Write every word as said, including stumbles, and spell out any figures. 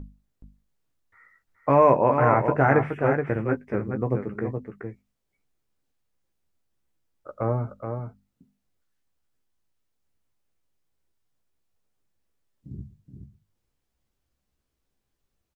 اه اه انا على اه فكره انا على عارف فكره شويه عارف شويه كلمات كلمات باللغه باللغه التركيه. التركيه. اه. اه.